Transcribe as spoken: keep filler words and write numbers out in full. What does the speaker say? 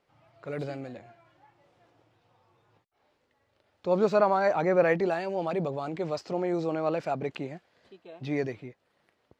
Colour design में लें। तो अब जो सर हमारे आगे वैरायटी लाए हैं वो हमारी भगवान के वस्त्रों में यूज़ होने वाले फैब्रिक की है। ठीक है जी, ये देखिए